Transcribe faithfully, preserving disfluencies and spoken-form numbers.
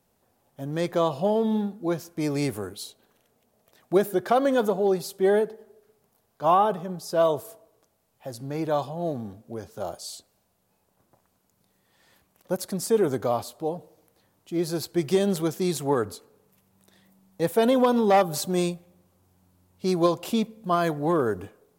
and make a home with believers. With the coming of the Holy Spirit, God Himself has made a home with us. Let's consider the gospel. Jesus begins with these words, "If anyone loves me, he will keep my word,